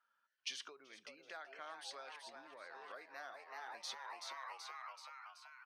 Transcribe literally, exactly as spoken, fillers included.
Just go to Indeed dot com slash Blue Wire right now and support.